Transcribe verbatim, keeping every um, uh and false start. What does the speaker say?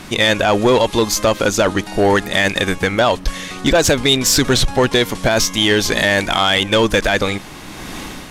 and I will upload stuff as I record and edit them out. You guys have been super supportive for past years, and I know that I don't